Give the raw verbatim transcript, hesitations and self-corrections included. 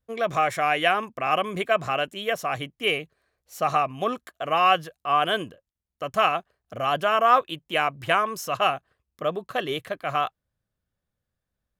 आङ्ग्लभाषायां प्रारम्भिकभारतीयसाहित्ये सः मुल्क् राज् आनन्द् तथा राजाराव् इत्याभ्यां सह प्रमुखलेखकः।